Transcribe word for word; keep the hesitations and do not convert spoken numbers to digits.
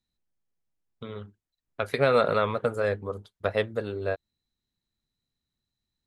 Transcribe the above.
مم. على فكرة أنا أنا عامة زيك برضو بحب